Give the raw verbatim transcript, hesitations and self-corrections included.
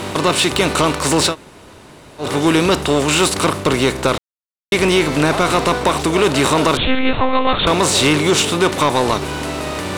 Зардап шеккен қант қызылша жалпы көлемі тоғыз жүз қырық бір гектар. Егін егіп нәпақа таппақ түгілі диқандар жерге қалған ақшамыз желге ұшты деп хабарлады.